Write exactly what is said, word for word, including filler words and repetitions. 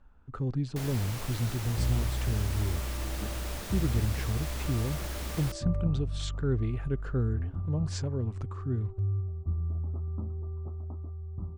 difficulties alone presented themselves to our view. We were getting short of fuel, and symptoms of scurvy had occurred among several of the crew.